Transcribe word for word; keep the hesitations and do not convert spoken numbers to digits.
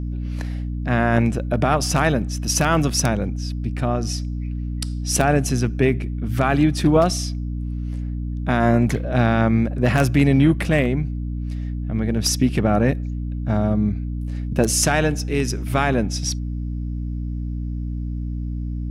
and about silence, the sounds of silence, because silence is a big value to us. And um, there has been a new claim, and we're going to speak about it, um, that silence is violence.